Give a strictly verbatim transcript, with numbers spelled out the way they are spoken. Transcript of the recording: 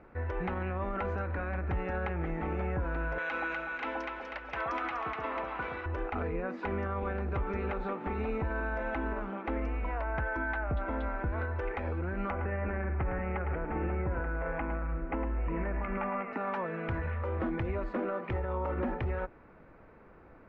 No logro sacarte ya de mi vida. La vida se me ha vuelto filosofía. Qué bueno tenerte ahí otra vida. Dime cuándo vas a volver. Mami, yo solo quiero volverte a